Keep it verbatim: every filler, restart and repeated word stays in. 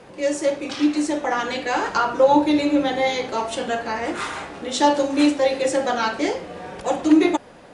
कैसे पीपीटी से पढ़ाने का आप लोगों के लिए भी मैंने एक ऑप्शन रखा है। निशा तुम भी इस तरीके से बना के और तुम भी